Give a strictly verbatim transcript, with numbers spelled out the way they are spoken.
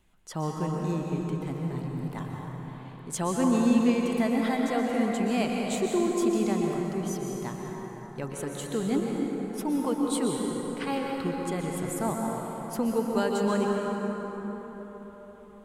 적은 이익을 뜻하는 말입니다. 적은 이익을 뜻하는 한자어 표현 중에 추도질이라는 것도 있습니다. 여기서 추도는 송곳추, 칼, 도자를 써서 송곳과 주머니